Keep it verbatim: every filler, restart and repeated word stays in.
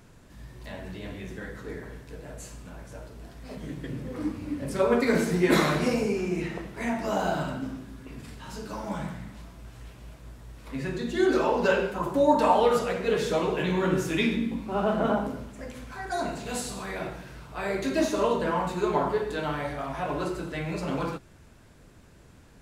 And the D M V is very clear that that's not acceptable. And so I went to go see him, I'm like, hey, Grandpa, how's it going? He said, did you know that for four dollars I can get a shuttle anywhere in the city? It's like, I don't know. Yes, so I, uh, I took the shuttle down to the market and I uh, had a list of things and I went to